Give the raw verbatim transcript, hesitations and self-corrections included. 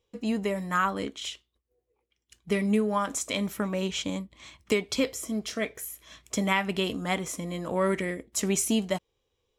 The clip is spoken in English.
with you their knowledge, their nuanced information, their tips and tricks to navigate medicine in order to receive the